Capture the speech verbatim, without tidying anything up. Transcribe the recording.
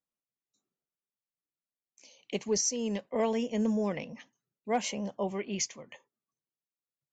It was seen early in the morning, rushing over eastward.